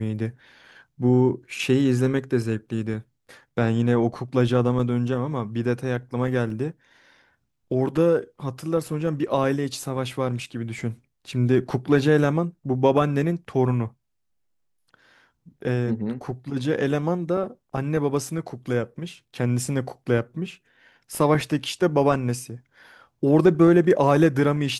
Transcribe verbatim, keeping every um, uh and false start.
miydi? Bu şeyi izlemek de zevkliydi. Ben yine o kuklacı adama döneceğim ama bir detay aklıma geldi. Orada hatırlarsan hocam bir aile içi savaş varmış gibi düşün. Şimdi kuklacı eleman bu babaannenin torunu. Hı Ee, hı. Kuklacı eleman da anne babasını kukla yapmış. Kendisine kukla yapmış. Savaştaki işte babaannesi. Orada böyle bir aile dramı